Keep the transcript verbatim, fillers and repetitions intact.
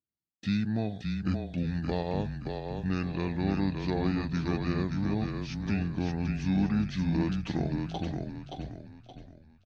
Timo e Pumbaa, nella loro gioia di vederlo, spingono Zuriz dal tronco.